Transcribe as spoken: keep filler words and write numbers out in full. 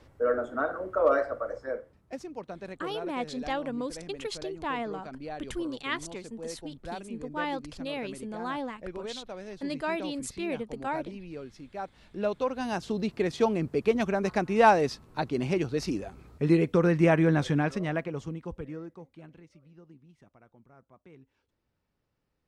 pero el nacional nunca va a desaparecer. I imagined out a most interesting dialogue between the asters and the sweet peas and the wild canaries in the lilac bush and the guardian spirit of the garden. La otorgan a su discreción en pequeñas o grandes cantidades a quienes ellos decidan. El director del diario El Nacional señala que los únicos periódicos que han recibido divisas para comprar papel